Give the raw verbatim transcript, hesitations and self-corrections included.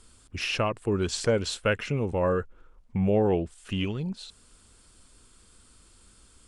We shot for the satisfaction of our moral feelings.